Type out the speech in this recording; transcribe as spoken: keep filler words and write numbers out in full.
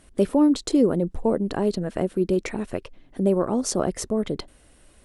They formed, too, an important item of everyday traffic, and they were also exported.